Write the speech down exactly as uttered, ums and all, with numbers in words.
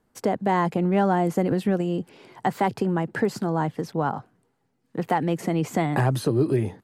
step back and realize that it was really affecting my personal life as well, if that makes any sense. Absolutely.